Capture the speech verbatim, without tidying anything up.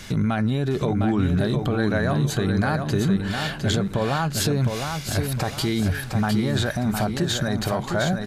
maniery ogólnej polegającej na tym, że Polacy w takiej manierze emfatycznej trochę